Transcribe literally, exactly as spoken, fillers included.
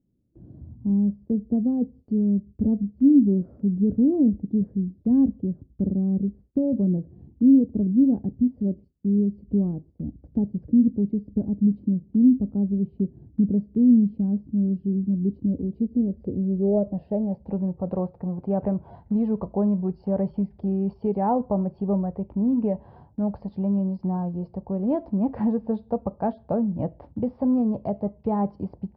а, создавать э, правдивых героев, таких ярких, прорисованных, и вот правдиво описывать все ситуации. Кстати, из книги получился бы отличный фильм, показывающий непростую, несчастную жизнь обычной учительницы и ее отношения с трудными подростками. Вот я прям вижу какой-нибудь российский сериал по мотивам этой книги, но, к сожалению, не знаю, есть такой или нет. Мне кажется, что пока что нет. Без сомнения, это пять из пяти